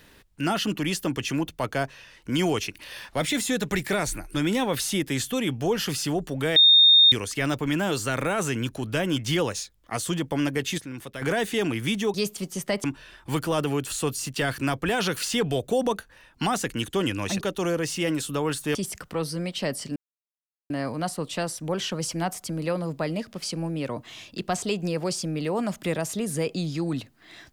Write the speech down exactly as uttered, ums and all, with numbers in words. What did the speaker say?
Нашим туристам почему-то пока не очень. Вообще все это прекрасно, но меня во всей этой истории больше всего пугает вирус. Я напоминаю, зараза никуда не делась. А судя по многочисленным фотографиям и видео, есть ведь и статьи, выкладывают в соцсетях, на пляжах все бок о бок, масок никто не носит, которые россияне с удовольствием... Статистика просто замечательная. У нас вот сейчас больше восемнадцати миллионов больных по всему миру. И последние восемь миллионов приросли за июль.